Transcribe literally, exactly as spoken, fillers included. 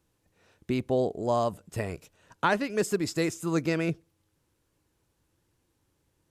People love Tank. I think Mississippi State's still a gimme.